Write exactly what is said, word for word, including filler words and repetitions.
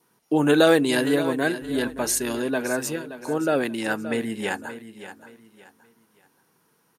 Une la avenida Diagonal y el Paseo de la Gracia con la avenida Meridiana.